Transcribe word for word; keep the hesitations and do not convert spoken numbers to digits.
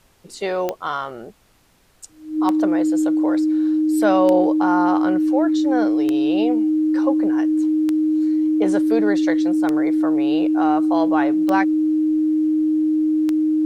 to um, optimize this, of course. So uh, unfortunately, coconut is a food restriction summary for me, uh, followed by black